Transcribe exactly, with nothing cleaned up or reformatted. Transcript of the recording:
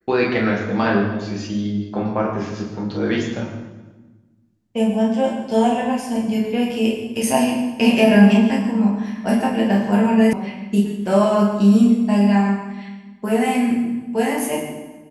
puede que no esté mal. No sé si compartes ese punto de vista. Te encuentro toda la razón. Yo creo que esas eh, herramientas como o estas plataformas de TikTok, Instagram, pueden, pueden ser